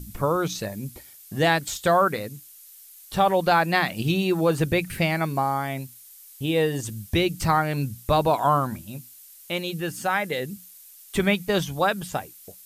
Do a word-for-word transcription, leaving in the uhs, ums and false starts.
person that started Tuttle dot net. He was a big fan of mine. He is big time Bubba Army. And he decided to make this website for me.